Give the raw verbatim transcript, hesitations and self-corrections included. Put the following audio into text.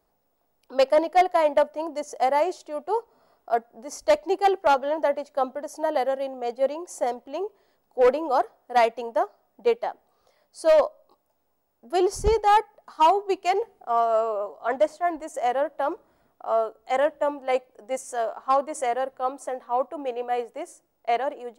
mechanical kind of thing. This arises due to uh, this technical problem, that is computational error in measuring, sampling, coding or writing the data. So, we will see that how we can uh, understand this error term, uh, error term like this, uh, how this error comes and how to minimize this error